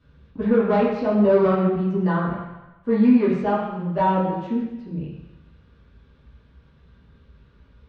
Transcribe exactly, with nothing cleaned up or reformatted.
But her right shall no longer be denied, for you yourself have avowed the truth to me.